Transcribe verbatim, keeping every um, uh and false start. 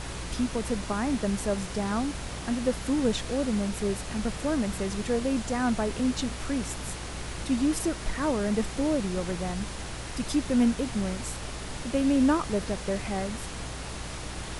people to bind themselves down under the foolish ordinances and performances which are laid down by ancient priests, to usurp power and authority over them, to keep them in ignorance, that they may not lift up their heads.